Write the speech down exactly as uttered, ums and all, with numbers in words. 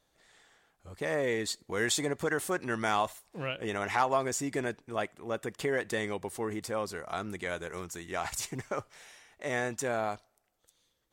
okay, where is she going to put her foot in her mouth? Right. You know, and how long is he going to like let the carrot dangle before he tells her, I'm the guy that owns a yacht, you know? And, uh,